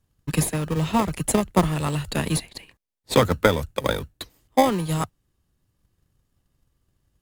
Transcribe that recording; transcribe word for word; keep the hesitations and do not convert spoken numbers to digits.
seudulla harkitsevat parhaillaan lähtöä ISISiin. Se on aika pelottava juttu. On, ja